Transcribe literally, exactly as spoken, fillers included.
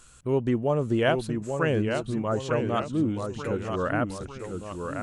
There will be one of the absent friends whom I shall not lose because you are absent.